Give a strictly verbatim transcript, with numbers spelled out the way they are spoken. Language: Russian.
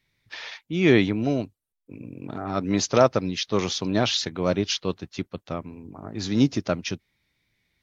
И ему администратор, ничтоже сумняшися, говорит что-то типа там, извините, там что-то